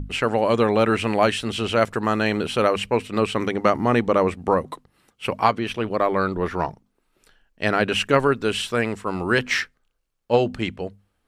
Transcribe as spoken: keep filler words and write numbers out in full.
several other letters and licenses after my name that said I was supposed to know something about money, but I was broke. So obviously what I learned was wrong. And I discovered this thing from rich old people